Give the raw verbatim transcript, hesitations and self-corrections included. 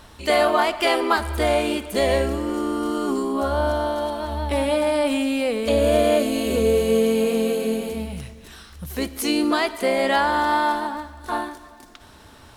Te waike mate I te ua. Ei, ei, ei, whiti mai te rā.